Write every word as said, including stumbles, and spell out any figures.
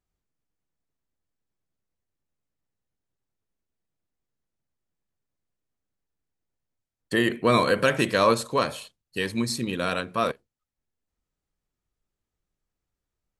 Sí, bueno, he practicado squash, que es muy similar al pádel.